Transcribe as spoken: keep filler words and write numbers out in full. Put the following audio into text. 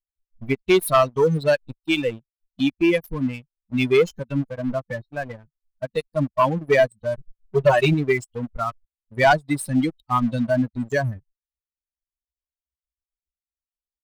ਵਿੱਤੀ ਸਾਲ ਦੋ ਹਜ਼ਾਰ ਇੱਕੀ ਲਈ ਈ ਪੀ ਐੱਫ ਓ ਨੇ ਨਿਵੇਸ਼ ਖਤਮ ਕਰਨ ਦਾ ਫੈਸਲਾ ਲਿਆ ਅਤੇ ਕੰਪਾਊਂਡ ਵਿਆਜ ਦਰ ਉਧਾਰੀ ਨਿਵੇਸ਼ ਤੋਂ ਪ੍ਰਾਪਤ ਵਿਆਜ ਦੀ ਸੰਯੁਕਤ ਆਮਦਨ ਦਾ ਨਤੀਜਾ ਹੈ।